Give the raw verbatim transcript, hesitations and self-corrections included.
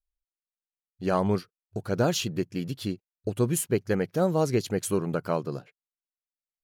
Yağmur o kadar şiddetliydi ki otobüs beklemekten vazgeçmek zorunda kaldılar.